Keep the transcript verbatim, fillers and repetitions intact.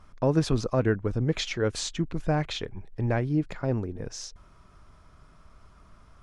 All this was uttered with a mixture of stupefaction and naive kindliness.